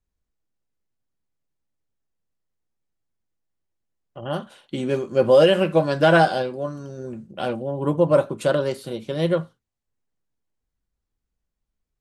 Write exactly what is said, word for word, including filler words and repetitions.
Ajá. ¿Y me, me podrías recomendar a- algún, algún grupo para escuchar de ese género?